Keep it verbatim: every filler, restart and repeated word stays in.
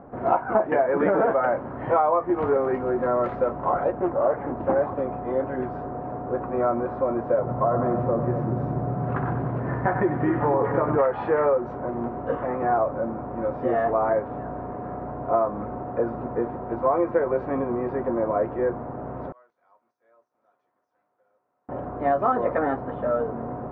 Yeah, illegally buy it. No, I want people to illegally download stuff. I think our concern, I think Andrew's with me on this one, is that our main focus is having people come to our shows and hang out and, you know, see yeah. us live. Um, as, if, as long as they're listening to the music and they like it, as far as album sales, I'm not too concerned about. Yeah, as long as you're coming out to the shows and